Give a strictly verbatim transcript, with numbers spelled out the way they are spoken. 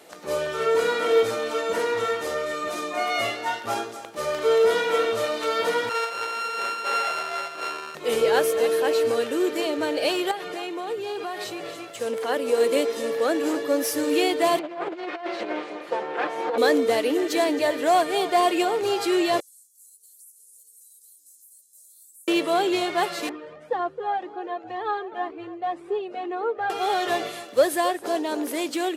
ای اسب خشم‌آلود من، ای رهپیمای وحشی، چون فریاد طوفان رو کن سوی دریا. من در این جنگل راه دریا می جویم، زیبای وحشی. سفر کنم به همراه نسیم نوبهاران، گذر کنم ز جلگه